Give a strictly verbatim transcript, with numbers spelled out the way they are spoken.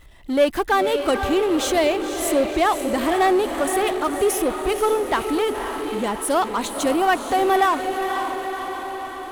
लेखकाने कठीण विषय सोप्या उदाहरणांनी कसे अगदी सोपे करून टाकलेत याचं आश्चर्य वाटतंय मला.